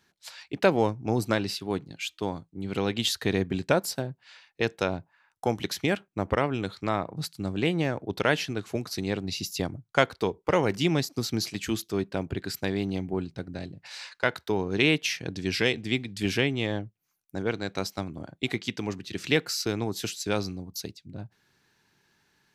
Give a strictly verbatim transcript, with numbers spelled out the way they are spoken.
Итого, мы узнали сегодня, что неврологическая реабилитация– это комплекс мер, направленных на восстановление утраченных функций нервной системы. Как то проводимость, ну, в смысле чувствовать там прикосновение, боль и так далее. Как то речь, движение, двиг, движение, наверное, это основное. И какие-то, может быть, рефлексы, ну, вот все, что связано вот с этим, да.